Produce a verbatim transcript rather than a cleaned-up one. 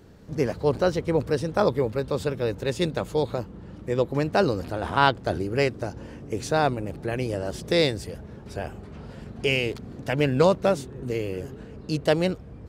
De las constancias que hemos presentado, que hemos presentado cerca de trescientas fojas de documental, donde están las actas, libretas, exámenes, planillas de asistencia, o sea, eh, también notas de, y también